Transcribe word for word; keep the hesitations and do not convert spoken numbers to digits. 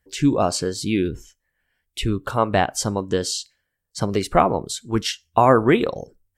to us as youth to combat some of this, some of these problems, which are real.